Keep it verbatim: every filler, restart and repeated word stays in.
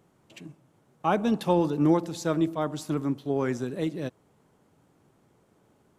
I've been told that north of seventy-five percent of employees at